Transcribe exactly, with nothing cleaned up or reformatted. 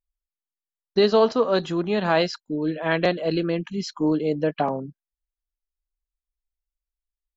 There is also a junior high school and an elementary school in the town.